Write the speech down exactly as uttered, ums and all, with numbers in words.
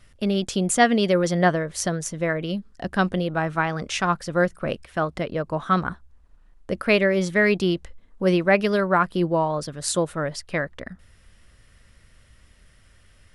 In eighteen seventy, there was another of some severity, accompanied by violent shocks of earthquake felt at Yokohama. The crater is very deep, with irregular rocky walls of a sulfurous character.